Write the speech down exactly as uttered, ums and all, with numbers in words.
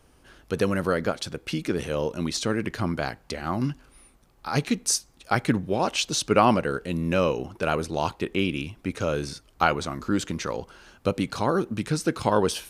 But then whenever I got to the peak of the hill and we started to come back down, I could I could watch the speedometer and know that I was locked at eighty because I was on cruise control. But because, because the car was